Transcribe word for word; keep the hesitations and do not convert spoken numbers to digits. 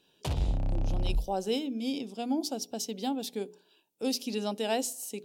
Donc, j'en ai croisé, mais vraiment, ça se passait bien parce que eux, ce qui les intéresse, c'est